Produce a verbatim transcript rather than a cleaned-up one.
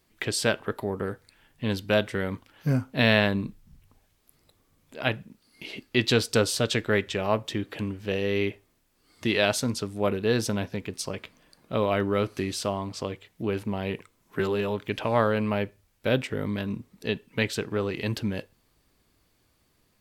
cassette recorder in his bedroom. Yeah. And I, it just does such a great job to convey the essence of what it is. And I think it's like, oh, I wrote these songs like with my really old guitar in my bedroom, and it makes it really intimate.